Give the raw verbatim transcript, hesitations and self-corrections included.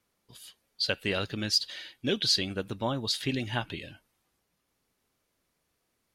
said the alchemist, noticing that the boy was feeling happier.